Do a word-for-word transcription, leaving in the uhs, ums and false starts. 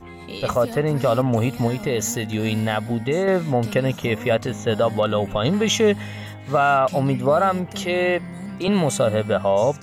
به خاطر اینکه حالا محیط محیط استودیویی نبوده ممکنه کیفیت صدا بالا و پایین بشه و امیدوارم که این مصاحبه ها